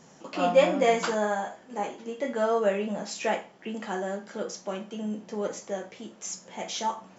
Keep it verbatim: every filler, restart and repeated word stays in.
okay then there's a like little girl wearing a stripe green colour clothes pointing towards the Pete's pet shop